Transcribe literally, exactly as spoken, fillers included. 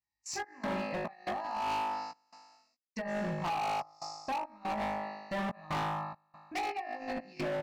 Certainly, if I lost, then ha, some more, then ha, maybe I would, you